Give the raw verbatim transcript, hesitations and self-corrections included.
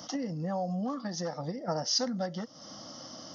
est néanmoins réservé à la seule baguette.